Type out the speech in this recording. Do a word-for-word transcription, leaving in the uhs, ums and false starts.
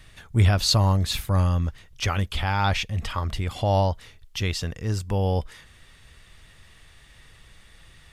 We have songs from Johnny Cash and Tom T. Hall, Jason Isbell,